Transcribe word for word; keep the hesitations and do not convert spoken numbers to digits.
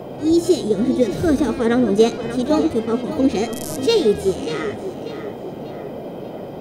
一线影视剧的特效化妆总监，其中就包括封神。这一届呀、啊。